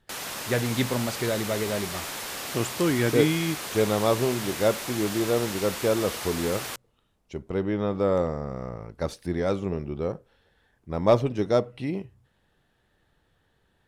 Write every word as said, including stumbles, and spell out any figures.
για την Κύπρο μας κτλ. Σωστό, γιατί... Και, και να μάθουν και κάποιοι, διότι είδαμε και κάποια άλλα σχόλια και πρέπει να τα καυστηριάζουμε τούτα, να μάθουν και κάποιοι